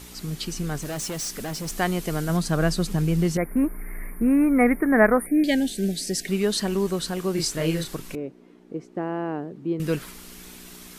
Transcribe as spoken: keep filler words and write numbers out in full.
Pues muchísimas gracias, gracias Tania, te mandamos abrazos también desde aquí. Y Negrito en el Arroz sí ya nos, nos escribió saludos, algo distraídos porque está viendo el